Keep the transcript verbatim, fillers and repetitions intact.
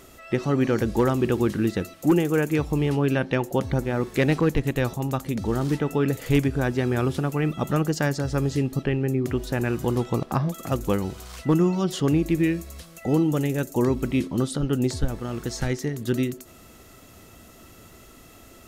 দেশৰ ভিতৰতে গৌৰৱান্বিত কৰি তুলিছে কোন এগৰাকী অসমীয়া মহিলা তেওঁ ক'ত থাকে আৰু কেনেকৈ তেখেতে অসমবাসীক গৌৰৱান্বিত কৰিলে সেই বিষয়ে আজি আমি আলোচনা কৰিম আপোনালোকে চাই আছে আছামিজ ইনফোটেইনমেন্ট ইউটিউব চেনেল বন্ধুসকল আহক আগবাঢ়ো বন্ধুসকল সোনি টিভিৰ কোন বনেগা কৰৰপতি অনুষ্ঠানটো নিশ্চয় আপোনালোকে চাইছে যদি